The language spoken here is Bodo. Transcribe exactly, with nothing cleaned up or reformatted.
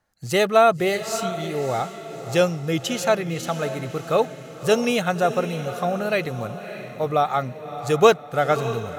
जेब्ला बे सी ई अ आ जों नैथि सारिनि सामलायगिरिफोरखौ जोंनि हान्जाफोरनि मोखाङावनो रायदोंमोन, अब्ला आं जोबोद रागा जोंदोंमोन!